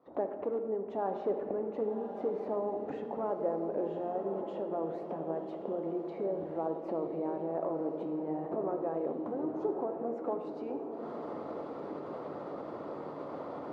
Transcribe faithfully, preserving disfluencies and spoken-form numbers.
W tak trudnym czasie męczennicy są przykładem, że nie trzeba ustawać w modlitwie, w walce o wiarę, o rodzinę. Pomagają. Mają przykład męskości.